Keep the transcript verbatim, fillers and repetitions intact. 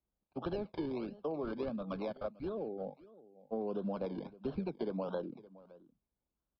¿Tú crees que todo volvería a la normalidad rápido o, o demoraría? Yo siento que demoraría.